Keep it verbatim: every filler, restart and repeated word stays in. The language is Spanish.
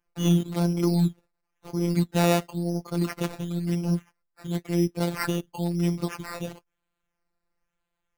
El manual fue invitada como vocalista femenina al acreditarse como miembro oficial.